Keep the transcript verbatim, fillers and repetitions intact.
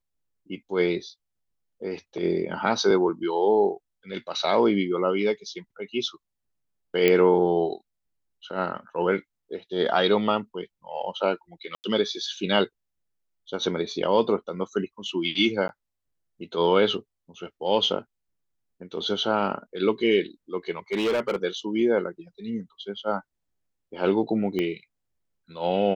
y pues, este, ajá, se devolvió en el pasado y vivió la vida que siempre quiso. Pero, o sea, Robert, este, Iron Man, pues, no, o sea, como que no se merecía ese final. O sea, se merecía otro, estando feliz con su hija y todo eso, con su esposa. Entonces, o sea, él lo que, lo que no quería era perder su vida, la que ya tenía. Entonces, o sea, es algo como que no,